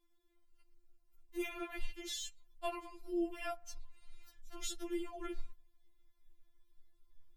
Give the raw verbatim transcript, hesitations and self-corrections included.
Tervehdys, arvon kuulijat. Tuossa tuli juuri